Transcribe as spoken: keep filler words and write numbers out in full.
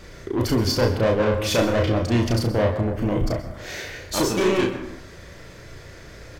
otroligt stolta över och känner verkligen att vi kan stå bakom och promota. Så alltså, det är typ